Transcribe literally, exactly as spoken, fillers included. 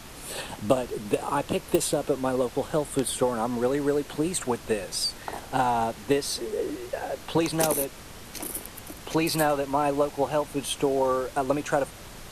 But th I picked this up at my local health food store, and I'm really, really pleased with this. Uh, this, uh, please know that, please know that my local health food store, uh, let me try to